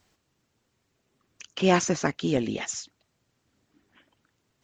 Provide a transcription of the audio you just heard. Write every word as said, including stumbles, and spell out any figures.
¿Qué haces aquí, Elías?